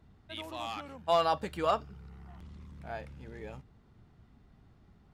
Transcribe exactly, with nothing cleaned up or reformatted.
Hold on, I'll pick you up. Alright, here we go.